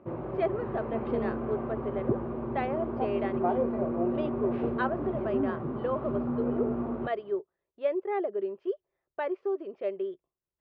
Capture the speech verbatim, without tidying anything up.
చర్మ సంరక్షణ ఉత్పత్తులను తయారు చేయడానికి మీకు అవసరమైన లోహ వస్తువులు మరియు యంత్రాల గురించి పరిశోధించండి.